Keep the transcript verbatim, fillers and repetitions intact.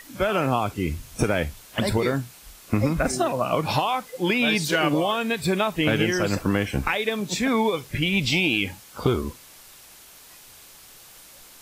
Bet on hockey today on Thank Twitter. Mm-hmm. That's not allowed. Hawk leads nice one to nothing. I didn't Here's information. Item two of P G. Clue.